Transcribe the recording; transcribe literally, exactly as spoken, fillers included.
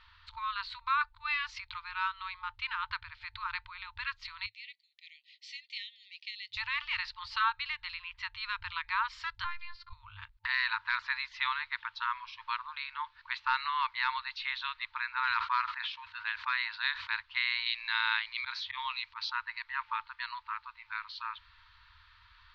Scuola subacquea si troveranno in mattinata per effettuare poi le operazioni di recupero. Sentiamo Michele Girelli, responsabile dell'iniziativa per la Gas Diving School. È la terza edizione che facciamo su Bardolino. Quest'anno abbiamo deciso di prendere la parte sud del paese perché in, in immersioni passate che abbiamo fatto abbiamo notato diversa